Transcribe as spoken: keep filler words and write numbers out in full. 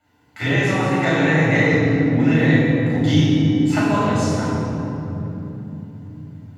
그래서 생각을 했는데 오늘 복이 삼 번이었어요.